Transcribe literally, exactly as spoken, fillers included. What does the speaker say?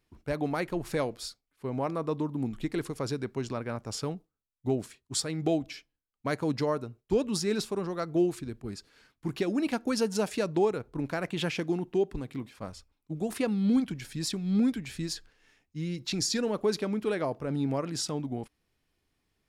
Pega o Michael Phelps, que foi o maior nadador do mundo. O que, que ele foi fazer depois de largar a natação? Golfe. O Usain Bolt, Michael Jordan, todos eles foram jogar golfe depois. Porque é a única coisa desafiadora para um cara que já chegou no topo naquilo que faz. O golfe é muito difícil, muito difícil. E te ensina uma coisa que é muito legal para mim, a maior lição do golfe.